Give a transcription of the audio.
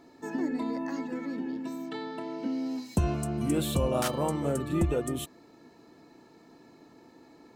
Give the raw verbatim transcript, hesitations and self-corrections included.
یه سال حرام مردی دوست